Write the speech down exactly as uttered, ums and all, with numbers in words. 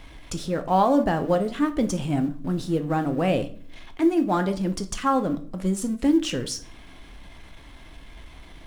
to hear all about what had happened to him when he had run away, and they wanted him to tell them of his adventures.